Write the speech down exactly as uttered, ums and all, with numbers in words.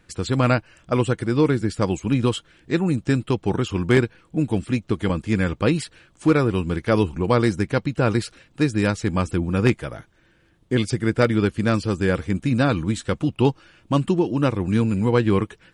esta semana a los acreedores de Estados Unidos en un intento por resolver un conflicto que mantiene al país fuera de los mercados globales de capitales desde hace más de una década. El secretario de Finanzas de Argentina, Luis Caputo, mantuvo una reunión en Nueva York